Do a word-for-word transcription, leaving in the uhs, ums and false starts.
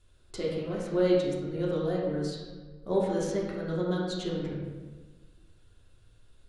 taking less wages than the other labourers, all for the sake of another man's children.